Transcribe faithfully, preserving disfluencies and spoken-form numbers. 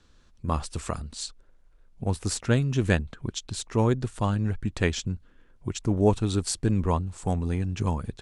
Master Frantz, was the strange event which destroyed the fine reputation which the waters of Spinbronn formerly enjoyed.